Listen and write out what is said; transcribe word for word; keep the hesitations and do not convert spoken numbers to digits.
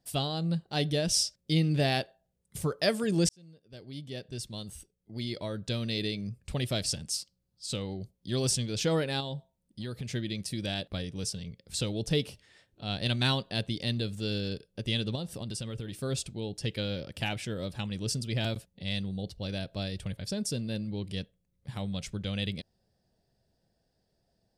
thon, I guess, in that for every listen that we get this month, we are donating twenty-five cents. So you're listening to the show right now, you're contributing to that by listening. So we'll take uh, an amount at the end of the at the end of the month on December thirty-first. We'll take a, a capture of how many listens we have, and we'll multiply that by twenty-five cents, and then we'll get how much we're donating.